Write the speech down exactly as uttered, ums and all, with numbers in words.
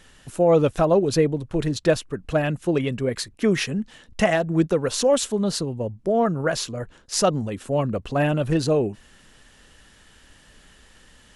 Before the fellow was able to put his desperate plan fully into execution, Tad, with the resourcefulness of a born wrestler, suddenly formed a plan of his own.